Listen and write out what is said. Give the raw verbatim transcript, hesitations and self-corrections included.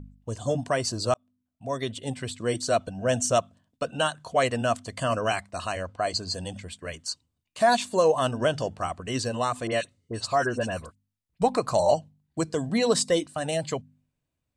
With home prices up, mortgage interest rates up, and rents up, but not quite enough to counteract the higher prices and interest rates. Cash flow on rental properties in Lafayette is harder than ever. Book a call with the Real Estate Financial